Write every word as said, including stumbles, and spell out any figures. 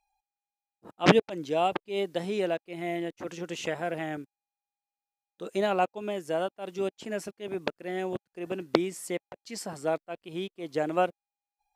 अब जो पंजाब के दही इलाके हैं या छोटे छोटे शहर हैं, तो इन इलाकों में ज़्यादातर जो अच्छी नस्ल के भी बकरे हैं वो तकरीबन बीस से पच्चीस हज़ार तक ही के जानवर